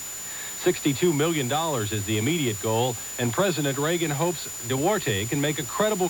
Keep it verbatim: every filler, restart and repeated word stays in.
sixty-two million dollars is the immediate goal, and President Reagan hopes Duarte can make a credible